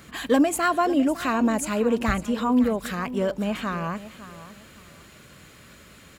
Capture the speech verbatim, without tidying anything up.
แล้วไม่ทราบว่ามีลูกค้ามาใช้บริการที่ห้องโยคะเยอะไหมคะ